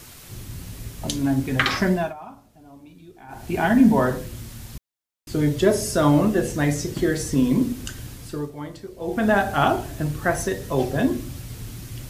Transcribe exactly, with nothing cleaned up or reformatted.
And I'm going to trim that off, and I'll meet you at the ironing board. So we've just sewn this nice secure seam. So we're going to open that up and press it open.